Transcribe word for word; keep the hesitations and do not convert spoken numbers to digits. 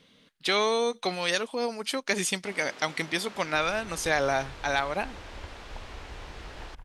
Yo, como ya lo juego mucho, casi siempre que, aunque empiezo con nada, no sé, a la, a la hora,